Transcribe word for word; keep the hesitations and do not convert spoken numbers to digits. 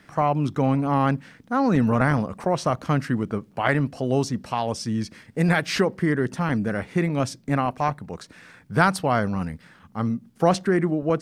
problems going on, not only in Rhode Island, across our country with the Biden-Pelosi policies in that short period of time that are hitting us in our pocketbooks. That's why I'm running. I'm frustrated with what's